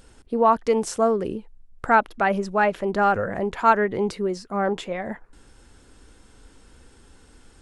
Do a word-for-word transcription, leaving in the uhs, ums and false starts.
He walked in slowly, propped by his wife and daughter, and tottered into his armchair.